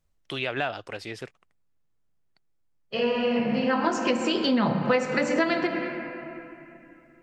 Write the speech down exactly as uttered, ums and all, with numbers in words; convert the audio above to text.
tú ya hablabas, por así decirlo. Eh, digamos que sí y no. Pues precisamente